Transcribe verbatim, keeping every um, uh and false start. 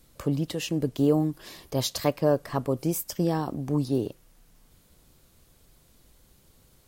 politischen Begehung der Strecke Capodistria-Bouillé.